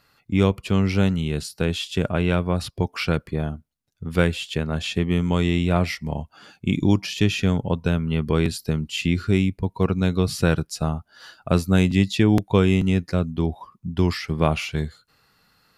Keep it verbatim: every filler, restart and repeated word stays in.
i obciążeni jesteście, a ja was pokrzepię. Weźcie na siebie moje jarzmo i uczcie się ode mnie, bo jestem cichy i pokornego serca, a znajdziecie ukojenie dla duch, dusz waszych.